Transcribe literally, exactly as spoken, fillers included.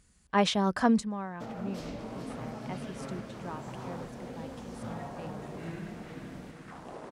I shall come tomorrow afternoon, he said, as he stooped to drop a careless goodnight kiss on her face.